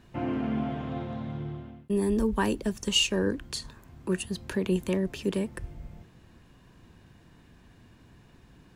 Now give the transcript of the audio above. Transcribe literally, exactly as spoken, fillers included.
And then the white of the shirt, which was pretty therapeutic.